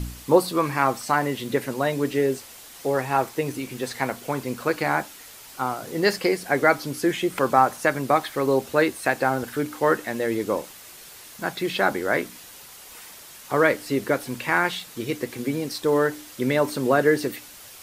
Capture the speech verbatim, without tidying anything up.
Most of them have signage in different languages or have things that you can just kind of point and click at. Uh, in this case, I grabbed some sushi for about seven bucks for a little plate, sat down in the food court, and there you go. Not too shabby, right? Alright, so you've got some cash, you hit the convenience store, you mailed some letters if